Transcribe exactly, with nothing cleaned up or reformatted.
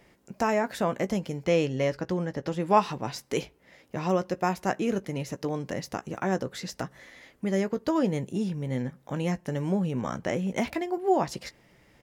Tämä jakso on etenkin teille, jotka tunnette tosi vahvasti ja haluatte päästä irti niistä tunteista ja ajatuksista, mitä joku toinen ihminen on jättänyt muhimaan teihin, ehkä niin kuin vuosiksi.